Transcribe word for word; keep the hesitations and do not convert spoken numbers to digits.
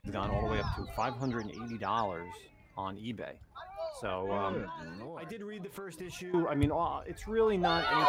It's gone all the way up to five hundred eighty dollars on eBay. So um, I did read the first issue. I mean, it's really not anything